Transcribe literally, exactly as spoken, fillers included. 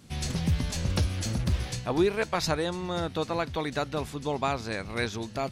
Avui repassarem tota l'actualitat del futbol base, resultats,